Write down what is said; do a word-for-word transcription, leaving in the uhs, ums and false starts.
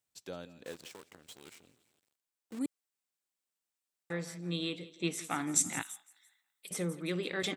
done as a short-term solution. We need these funds now. It's a really urgent